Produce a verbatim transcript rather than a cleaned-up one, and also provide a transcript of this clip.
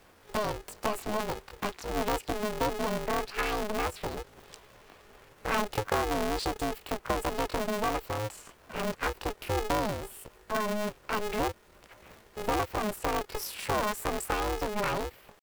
It's just moving. I keep risking the big and bird high in the nursery. I took on the initiative to concentrate on the elephants, and after two days on a group, the elephants started to show some signs of life.